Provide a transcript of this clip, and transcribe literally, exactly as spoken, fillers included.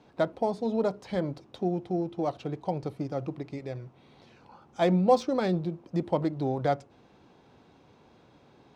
that persons would attempt to, to, to actually counterfeit or duplicate them. I must remind the public, though, that